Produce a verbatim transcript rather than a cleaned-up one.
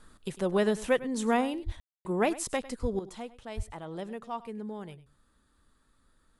If the weather threatens rain, a great spectacle will take place at eleven o'clock in the morning.